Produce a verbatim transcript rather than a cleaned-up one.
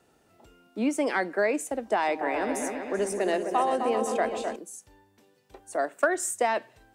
Using our gray set of diagrams, we're just going to follow the instructions. So our first step